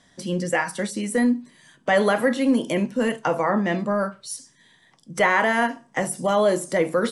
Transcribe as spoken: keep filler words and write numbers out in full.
disaster season by leveraging the input of our members' data as well as diverse